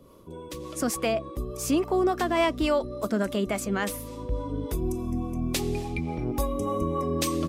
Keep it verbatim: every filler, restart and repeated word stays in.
そして信仰の輝きをお届けいたします。